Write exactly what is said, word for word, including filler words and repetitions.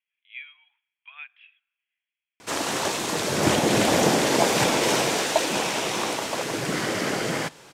You butt.